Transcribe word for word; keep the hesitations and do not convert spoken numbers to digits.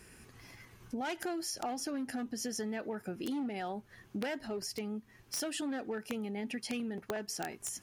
Lycos also encompasses a network of email, web hosting, social networking and entertainment websites.